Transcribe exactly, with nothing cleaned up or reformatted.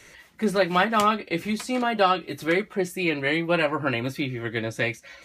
Because, like, my dog, if you see my dog, it's very prissy and very whatever. Her name is Fifi, for goodness sakes.